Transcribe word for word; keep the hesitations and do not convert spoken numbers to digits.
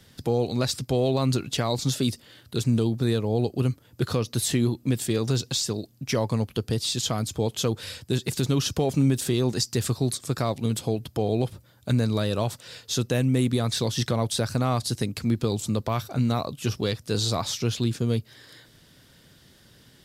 The ball, unless the ball lands at Richarlison's feet, there's nobody at all up with him because the two midfielders are still jogging up the pitch to try and support. So there's, if there's no support from the midfield, it's difficult for Calvert-Lewin to hold the ball up and then lay it off. So then maybe Ancelotti's gone out second half to think, can we build from the back? And that just worked disastrously for me.